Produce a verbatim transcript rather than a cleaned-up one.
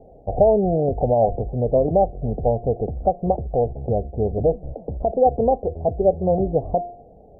方に駒を進めております日本製鉄鹿島公式野球部です。はちがつ末、はちがつのにじゅうはち